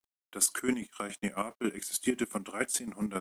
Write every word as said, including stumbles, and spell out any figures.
Das Königreich Neapel existierte von dreizehnhundert